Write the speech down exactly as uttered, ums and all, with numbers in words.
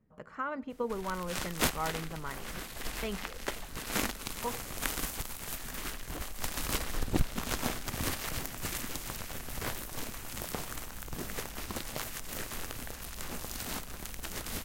the common people would want to listen regarding the money. Thank you. Oh.